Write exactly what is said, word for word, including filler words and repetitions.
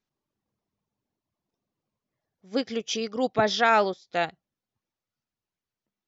Выключи игру, пожалуйста.